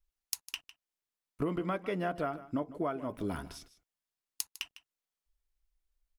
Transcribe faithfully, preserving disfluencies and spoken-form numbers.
Rombe mag Kenyatta nokwal Northlands.